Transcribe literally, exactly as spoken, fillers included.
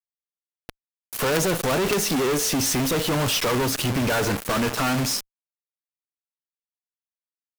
For as athletic as he is, he seems like he almost struggles keeping guys in front at times.